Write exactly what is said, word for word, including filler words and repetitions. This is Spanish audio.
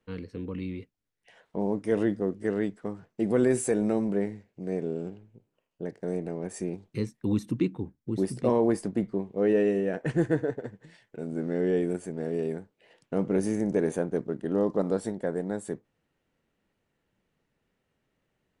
en Bolivia. Oh, qué rico, qué rico. ¿Y cuál es el nombre de la cadena o así? Es Huistupico, Huist- oh, Huistupico. Huistupico. Oh, ya, ya, ya. No, se me había ido, se me había ido. No, pero sí es interesante porque luego cuando hacen cadenas se